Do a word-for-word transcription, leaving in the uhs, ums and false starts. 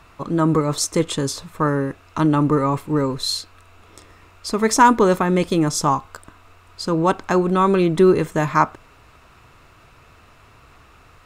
number of stitches for a number of rows. So for example, if I'm making a sock, so what I would normally do if the hap